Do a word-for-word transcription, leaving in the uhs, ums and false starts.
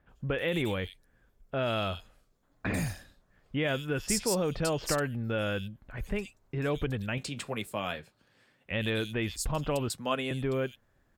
But anyway, uh, yeah, the Cecil Hotel started in the, I think it opened in nineteen twenty-five, and uh, they pumped all this money into it.